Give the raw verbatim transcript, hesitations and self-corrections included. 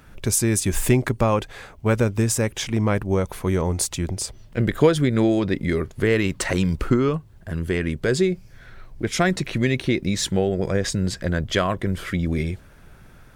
Is you think about whether this actually might work for your own students. And because we know that you're very time poor and very busy, we're trying to communicate these small lessons in a jargon-free way.